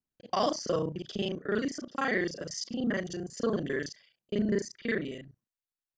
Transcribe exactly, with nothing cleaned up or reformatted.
They also became early suppliers of steam engine cylinders in this period.